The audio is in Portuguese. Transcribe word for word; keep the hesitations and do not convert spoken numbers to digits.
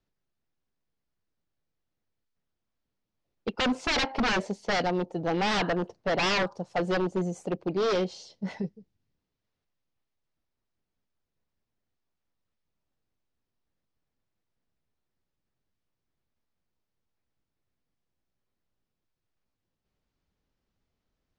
E quando você era criança, você era muito danada, muito peralta, fazia muitas estripulias?